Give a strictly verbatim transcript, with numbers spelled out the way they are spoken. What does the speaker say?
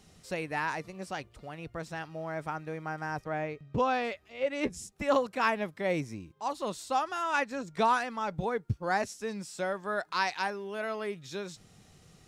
say that. I think it's like twenty percent more if I'm doing my math right. But it is still kind of crazy. Also, somehow I just got in my boy Preston's server. I, I literally just